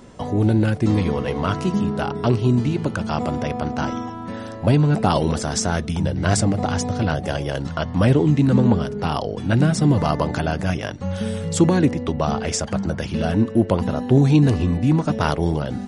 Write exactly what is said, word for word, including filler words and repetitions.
Ahunan natin ngayon ay makikita ang hindi pagkakapantay-pantay. May mga taong masasabi na nasa mataas na kalagayan at mayroon din namang mga tao na nasa mababang kalagayan. Subalit ito ba ay sapat na dahilan upang tratuhin ng hindi makatarungan